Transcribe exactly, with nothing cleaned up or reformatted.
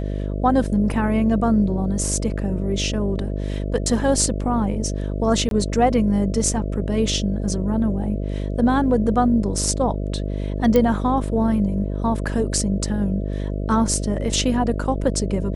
one of them carrying a bundle on a stick over his shoulder, but to her surprise, while she was dreading their disapprobation as a runaway, the man with the bundle stopped, and in a half-whining, half-coaxing tone, asked her if she had a copper to give a